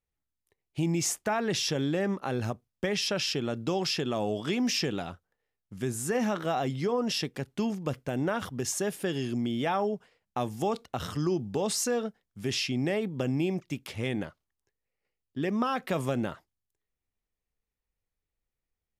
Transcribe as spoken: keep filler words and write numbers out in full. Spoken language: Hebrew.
היא ניסתה לשלם על הפשע של הדור של ההורים שלה, וזה הרעיון שכתוב בתנ"ך בספר ירמיהו, אבות אכלו בוסר ושיני בנים תקהנה. למה הכוונה?